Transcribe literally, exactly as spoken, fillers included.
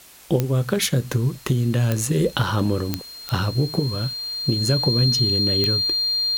Orwakashatu tindaaze aha murimo ahabw'okuba ninza kuba ngiire Nairobi